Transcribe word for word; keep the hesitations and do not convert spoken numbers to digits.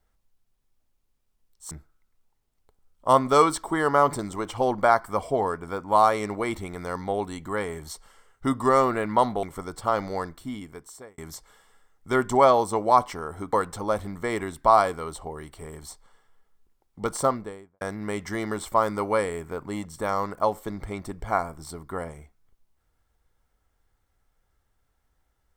On those queer mountains which hold back the horde that lie in waiting in their mouldy graves, who groan and mumble for the time-worn key that saves, there dwells a watcher who guard to let invaders by those hoary caves. But some day, then, may dreamers find the way that leads down elfin-painted paths of gray.